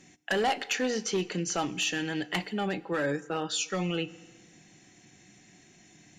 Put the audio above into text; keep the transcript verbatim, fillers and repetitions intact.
Electricity consumption and economic growth are strongly